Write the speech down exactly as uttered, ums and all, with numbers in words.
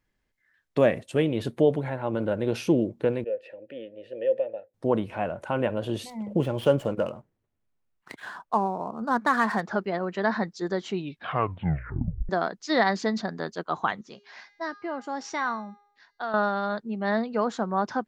对，所以你是拨不开它们的，那个树跟那个墙壁，你是没有办法剥离开了，它们两个是嗯，互相生存的了。哦，那那还很特别，我觉得很值得去看的自然生成的这个环境。那比如说像呃，你们有什么特